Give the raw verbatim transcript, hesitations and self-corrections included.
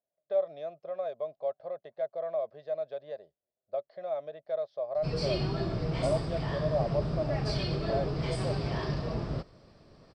vector ନିୟନ୍ତ୍ରଣ ଏବଂ କଠୋର ଟିକାକରଣ ଅଭିଯାନ ଜରିଆରେ ଦକ୍ଷିଣ ଆମେରିକାର ସହରାଞ୍ଚଳ ହଳଦିଆ ଜ୍ୱରର ଅବସ୍ଥାନ